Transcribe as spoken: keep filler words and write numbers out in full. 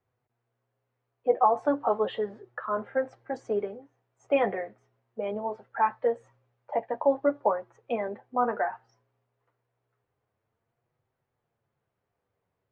It also publishes conference proceedings, standards, manuals of practice, technical reports, and monographs.